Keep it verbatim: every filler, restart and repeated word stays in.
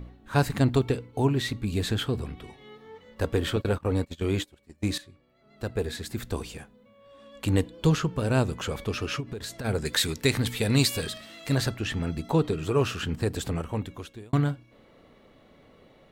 Χάθηκαν τότε όλες οι πηγές εσόδων του. Τα περισσότερα χρόνια της ζωής του στη Δύση τα πέρασε στη φτώχεια. Και είναι τόσο παράδοξο αυτός ο σούπερ στάρ δεξιοτέχνης πιανίστας και ένας από τους σημαντικότερους Ρώσους συνθέτες των αρχών του εικοστού αιώνα